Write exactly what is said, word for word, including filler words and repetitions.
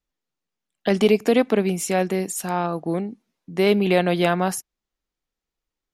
El Directorio Provincial de Sahagún, de Emiliano Llamas.